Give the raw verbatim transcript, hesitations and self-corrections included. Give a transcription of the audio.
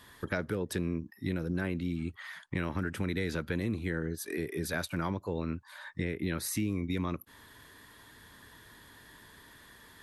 I've built in, you know, the ninety, you know, one hundred twenty days I've been in here is, is astronomical. And, you know, seeing the amount of